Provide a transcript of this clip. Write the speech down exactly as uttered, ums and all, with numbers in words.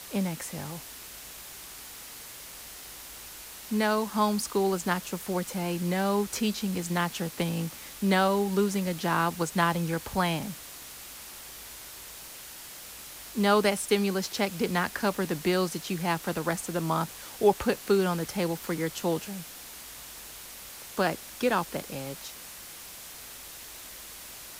and exhale. No, homeschool is not your forte. No, teaching is not your thing. No, losing a job was not in your plan. No, that stimulus check did not cover the bills that you have for the rest of the month or put food on the table for your children. But get off that edge.